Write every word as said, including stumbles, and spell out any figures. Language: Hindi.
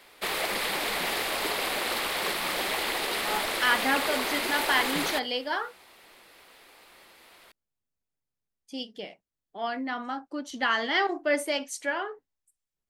आधा कप जितना पानी चलेगा। ठीक है, और नमक कुछ डालना है ऊपर से एक्स्ट्रा?